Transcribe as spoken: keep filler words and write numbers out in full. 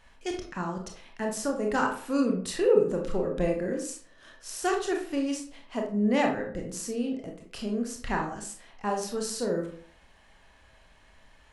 it out, and so they got food too, the poor beggars. Such a feast had never been seen at the king's palace as was served